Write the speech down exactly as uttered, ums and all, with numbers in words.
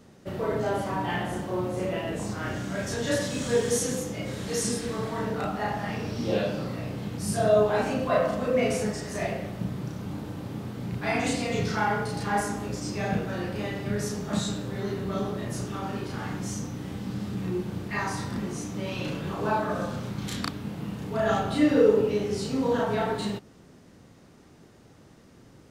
The court does have that as a full exhibit at this time. All right, so just to be clear, this is this is the recording of that night? Yeah. Okay. So I think what would make sense, because I, I understand you're trying to tie some things together, but again, there is some question of really the relevance of how many times you asked for his name. However, what I'll do is you will have the opportunity